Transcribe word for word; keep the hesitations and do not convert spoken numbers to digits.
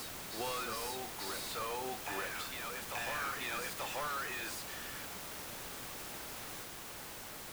was so gripped. So gripped. You know, if the horror, you know, if the horror is